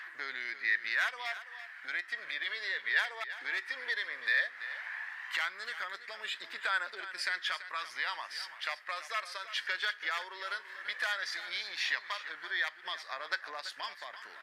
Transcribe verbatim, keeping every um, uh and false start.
bölüğü diye bir yer var. Üretim birimi diye bir yer var. Üretim biriminde kendini kanıtlamış iki tane ırkı sen çaprazlayamazsın. Çaprazlarsan çıkacak yavruların bir tanesi iyi iş yapar, öbürü yapmaz. Arada klasman farkı olur.